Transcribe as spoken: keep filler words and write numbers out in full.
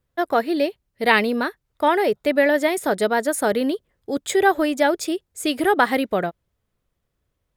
କହିଲେ, ରାଣୀମା, କ'ଣ ଏତେବେଳ ଯାଏଁ ସଜବାଜ ସରିନି, ଉଛୁର ହୋଇଯାଉଛି, ଶୀଘ୍ର ବାହାରି ପଡ଼ ।